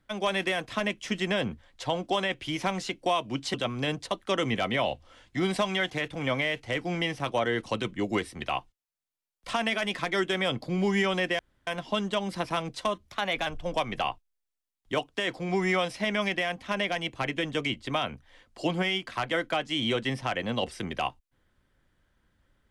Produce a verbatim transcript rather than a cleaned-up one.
장관에 대한 탄핵 추진은 정권의 비상식과 무채 잡는 첫걸음이라며 윤석열 대통령의 대국민 사과를 거듭 요구했습니다. 탄핵안이 가결되면 국무위원에 대한 헌정사상 첫 탄핵안 통과입니다. 역대 국무위원 세 명에 대한 탄핵안이 발의된 적이 있지만 본회의 가결까지 이어진 사례는 없습니다.